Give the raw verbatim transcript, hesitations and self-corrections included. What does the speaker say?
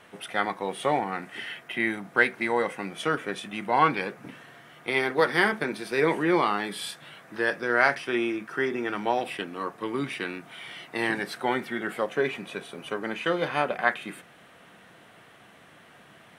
chemicals, so on, to break the oil from the surface, debond it. And what happens is they don't realize that they're actually creating an emulsion or pollution, and it's going through their filtration system. So we're going to show you how to actually